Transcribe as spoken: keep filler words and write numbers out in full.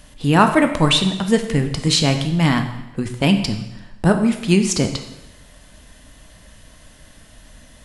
He offered a portion of the food to the Shaggy Man, who thanked him, but refused it.